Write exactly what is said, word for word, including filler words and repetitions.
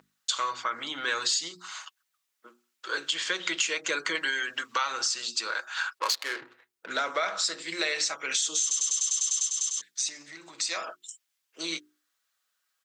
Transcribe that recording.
seras en famille, mais aussi du fait que tu es quelqu'un de, de balancé, je dirais. Parce que là-bas, cette ville-là, elle s'appelle Soso. C'est une ville côtière. Et